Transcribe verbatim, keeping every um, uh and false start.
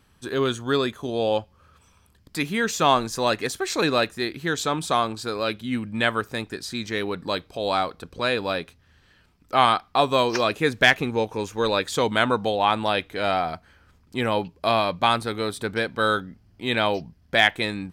It was really cool to hear songs like, especially like to hear some songs that like you'd never think that C J would like pull out to play. Like, uh, although like his backing vocals were like so memorable on like, uh, you know, uh, Bonzo Goes to Bitburg, you know, back in